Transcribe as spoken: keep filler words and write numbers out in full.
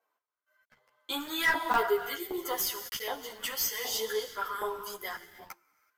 Il n'y a pas de délimitation claire du diocèse géré par un vidame.